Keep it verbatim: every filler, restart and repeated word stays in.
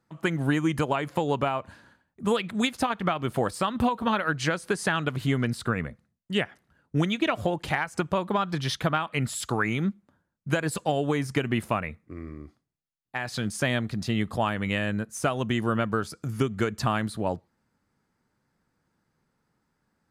something really delightful about, like we've talked about before, some Pokemon are just the sound of a human screaming. Yeah. When you get a whole cast of Pokemon to just come out and scream, that is always going to be funny. Mm. Ashton and Sam continue climbing in. Celebi remembers the good times while